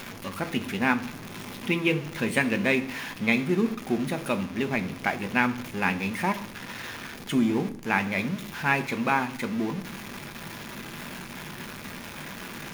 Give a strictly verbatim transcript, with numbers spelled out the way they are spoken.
ở các tỉnh phía Nam. Tuy nhiên, thời gian gần đây, nhánh virus cúm gia cầm lưu hành tại Việt Nam là nhánh khác, chủ yếu là nhánh hai chấm ba chấm bốn.